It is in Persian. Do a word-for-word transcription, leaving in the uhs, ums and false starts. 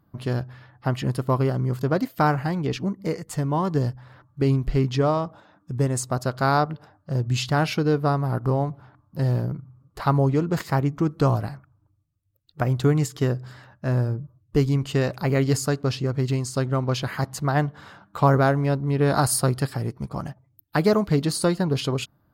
که همچین اتفاقی هم میفته، ولی فرهنگش، اون اعتماد به این پیجا به نسبت قبل بیشتر شده و مردم تمایل به خرید رو دارن و اینطور نیست که بگیم که اگر یه سایت باشه یا پیج اینستاگرام باشه حتما کاربر میاد میره از سایت خرید میکنه. اگر اون پیج سایت هم داشته باشه